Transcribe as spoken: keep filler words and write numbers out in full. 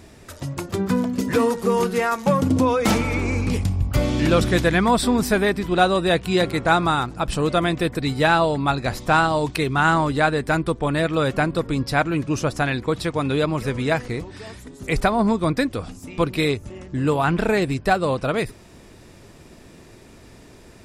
Loco de amor voy. Los que tenemos un C D titulado De aquí a Ketama, absolutamente trillado, malgastado, quemado ya de tanto ponerlo, de tanto pincharlo, incluso hasta en el coche cuando íbamos de viaje, estamos muy contentos porque lo han reeditado otra vez.